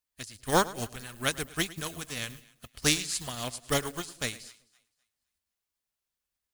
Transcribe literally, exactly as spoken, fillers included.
As he tore it open and read the brief note within, a pleased smile spread over his face.